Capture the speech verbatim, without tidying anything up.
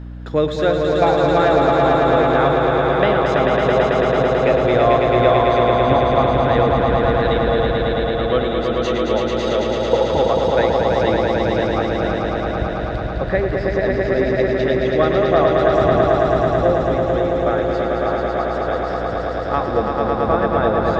Closer to about a mile and a half away now. May not sound like it to get the R P R, so it's not fast as they open it anymore. I'm only using two watches, so put a call back to base and see what they get back. Okay, this is M three H H one mobile test. four three three five six five six six at one point five miles.